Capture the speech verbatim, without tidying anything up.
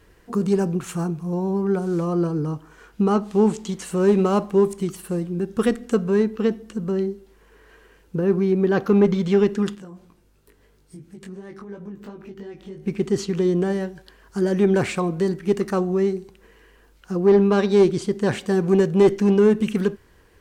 Quand dit la bonne femme, oh là là là là, ma pauvre petite feuille, ma pauvre petite feuille, mais prête ta beuille, prête ta beuille. Ben oui, mais la comédie durait tout le temps. Et puis tout d'un coup, la bonne femme qui était inquiète, puis qui était sur les nerfs, elle allume la chandelle, puis qui était caouée. Ah oui, le marié qui s'était acheté un bonnet de nez tout neuf, puis qui voulait...